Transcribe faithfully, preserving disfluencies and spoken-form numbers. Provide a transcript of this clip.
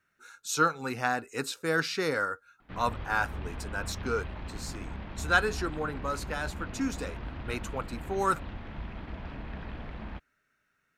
certainly had its fair share of athletes, and that's good to see. So that is your Morning Buzzcast for Tuesday, May twenty-fourth.